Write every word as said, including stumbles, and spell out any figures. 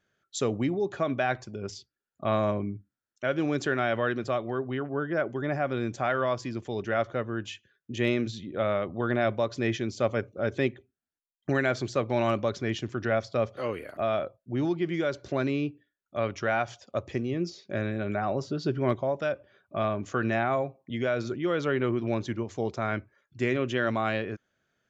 So we will come back to this. Um, Evan Winter and I have already been talking. We're we're we're gonna we're gonna have an entire offseason full of draft coverage. James, uh, we're gonna have Bucks Nation stuff. I I think we're gonna have some stuff going on at Bucks Nation for draft stuff. Oh yeah. Uh, we will give you guys plenty of draft opinions and analysis, if you want to call it that. Um, for now, you guys you guys already know who the ones who do it full time. Daniel Jeremiah is